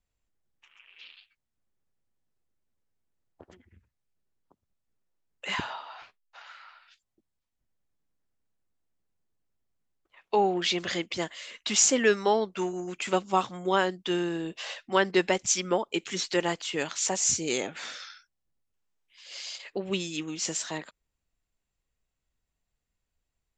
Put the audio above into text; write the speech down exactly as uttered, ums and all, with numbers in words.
Oh, j'aimerais bien. Tu sais, le monde où tu vas voir moins de, moins de bâtiments et plus de nature. Ça, c'est... euh, Oui, oui, ça serait...